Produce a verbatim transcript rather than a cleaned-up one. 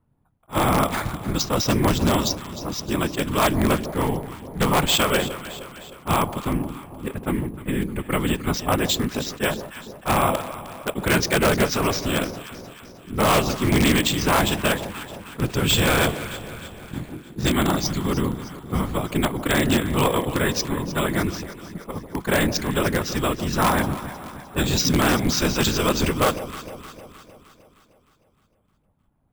A dostal jsem možnost vlastně letět vládní letkou do Varšavy a potom je tam i doprovodit na sváteční cestě. A ta ukrajinská delegace vlastně byla zatím můj největší zážitek, protože zejména z důvodu války na Ukrajině bylo o ukrajinskou delegaci, o ukrajinskou delegaci velký zájem. Takže jsme museli zařizovat zhruba